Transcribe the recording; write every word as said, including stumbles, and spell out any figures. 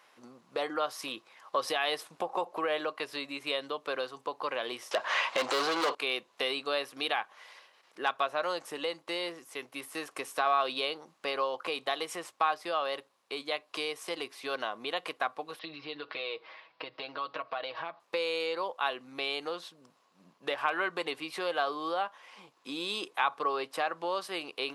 verlo así. O sea, es un poco cruel lo que estoy diciendo, pero es un poco realista. Entonces lo que te digo es, mira, la pasaron excelente, sentiste que estaba bien, pero ok, dale ese espacio a ver ella qué selecciona. Mira que tampoco estoy diciendo que, que tenga otra pareja, pero al menos dejarlo el beneficio de la duda y aprovechar vos en, en